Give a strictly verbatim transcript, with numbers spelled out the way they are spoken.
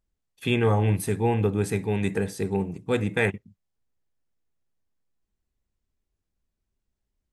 fino a un secondo, due secondi, tre secondi, poi dipende.